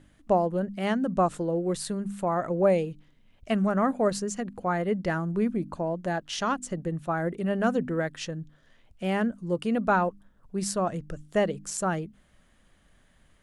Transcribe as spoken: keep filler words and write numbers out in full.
Baldwin and the buffalo were soon far away, and when our horses had quieted down we recalled that shots had been fired in another direction, and, looking about, we saw a pathetic sight.